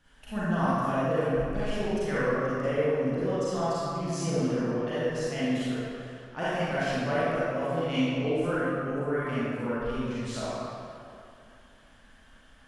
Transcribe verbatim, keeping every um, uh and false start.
Torn not by a bit of perpetual terror of the day when the dilettante New Zealander will edit this manuscript, I think I should write that lovely name over and over again for a page or so.